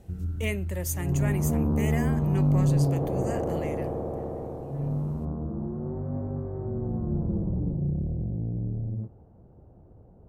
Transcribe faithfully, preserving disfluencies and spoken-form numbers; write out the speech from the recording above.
Entre Sant Joan i Sant Pere no poses batuda a l'era.